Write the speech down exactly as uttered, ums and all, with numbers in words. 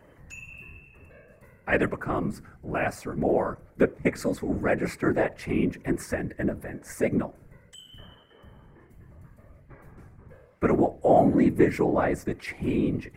either becomes less or more, the pixels will register that change and send an event signal. But it will only visualize the change